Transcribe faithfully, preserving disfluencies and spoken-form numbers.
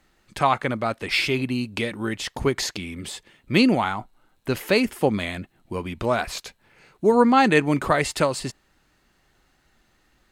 talking about the shady get-rich-quick schemes. Meanwhile, the faithful man will be blessed. We're reminded when Christ tells his